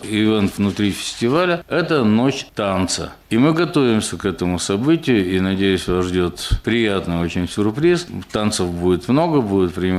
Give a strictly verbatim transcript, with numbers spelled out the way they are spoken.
ивент внутри фестиваля – это «Ночь танца». И мы готовимся к этому событию, и, надеюсь, вас ждет приятный очень сюрприз. Танцев будет много, будут примеры.